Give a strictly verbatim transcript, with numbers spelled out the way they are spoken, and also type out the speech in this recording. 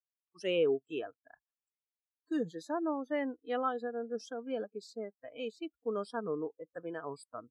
kun se E U kieltää. Kyllä se sanoo sen, ja lainsäädännössä on vieläkin se, että ei sit kun on sanonut, että minä ostan,